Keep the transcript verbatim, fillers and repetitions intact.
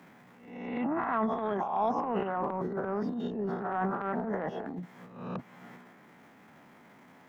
Council is also available for those who choose to run for a position.